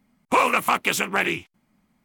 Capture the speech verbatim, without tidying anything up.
Who the fuck isn't ready?